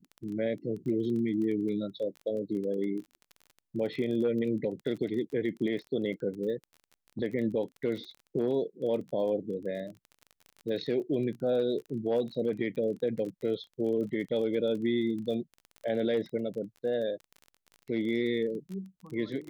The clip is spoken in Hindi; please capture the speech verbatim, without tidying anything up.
मैं कंक्लूजन में ये बोलना चाहता हूँ कि भाई मशीन लर्निंग डॉक्टर को रिप्लेस तो नहीं कर रहे, लेकिन डॉक्टर्स को और पावर दे रहे हैं। जैसे उनका बहुत सारा डेटा होता है, डॉक्टर्स को डेटा वगैरह भी एकदम एनालाइज करना पड़ता है। तो ये ये जो